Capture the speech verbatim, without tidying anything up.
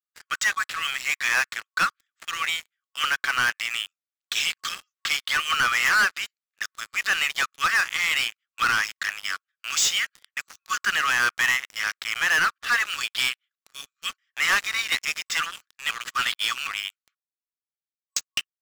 bategwekirwo mihinga ya kiruka bururi ona kana ndini kihiko kiingirwo na wiyathi na kwiguithaniria kwa aya eri marahikania mucie ni kugwatanirwo ya mbere ya kimerera hari muingi kuguo ni yagiriire igitirwo ni Rũbanĩgio Mũrĩ.